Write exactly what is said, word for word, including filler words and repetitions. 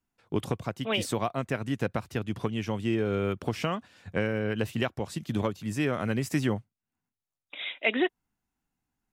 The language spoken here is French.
Autre pratique oui. qui sera interdite à partir du premier janvier euh, prochain, euh, la filière porcine qui devra utiliser un anesthésiant. Exactement.